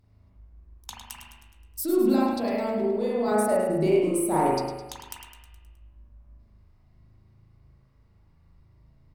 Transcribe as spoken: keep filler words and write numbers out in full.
Two black triangle wey one circle dey inside.